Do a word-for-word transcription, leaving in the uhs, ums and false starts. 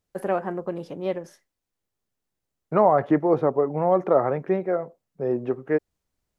Estás trabajando con ingenieros. No, aquí, pues, o sea, pues, uno al trabajar en clínica, eh, yo creo que